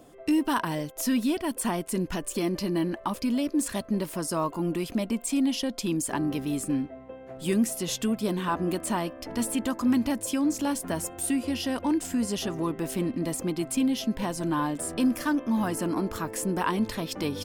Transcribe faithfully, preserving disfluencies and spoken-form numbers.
Überall, zu jeder Zeit sind Patientinnen auf die lebensrettende Versorgung durch medizinische Teams angewiesen. Jüngste Studien haben gezeigt, dass die Dokumentationslast das psychische und physische Wohlbefinden des medizinischen Personals in Krankenhäusern und Praxen beeinträchtigt.